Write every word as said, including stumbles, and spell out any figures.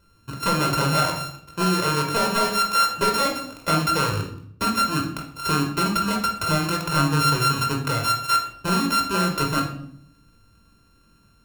Someone come out. Who are your co-hosts, Victor and Corey, each week through intimate, candid conversations with guests. We experience different